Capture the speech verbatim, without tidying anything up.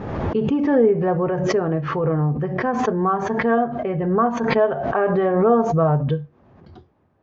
I titoli di lavorazione furono "The Custom Massacre" e "The Massacre at the Rosebud".